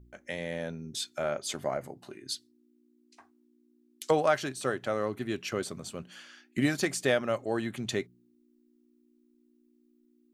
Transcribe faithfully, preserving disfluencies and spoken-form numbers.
and uh, survival, please. Oh, actually, sorry, Tyler, I'll give you a choice on this one. You can either take stamina or you can take